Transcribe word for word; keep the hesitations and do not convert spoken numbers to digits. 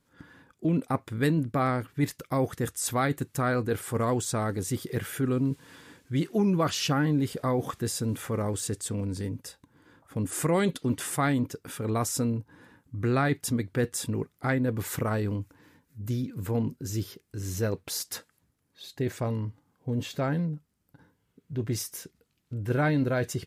Unabwendbar wird auch der zweite Teil der Voraussage sich erfüllen, wie unwahrscheinlich auch dessen Voraussetzungen sind. Von Freund und Feind verlassen, bleibt Macbeth nur eine Befreiung, die von sich selbst. Stefan Hunstein, du bist dreiunddreißig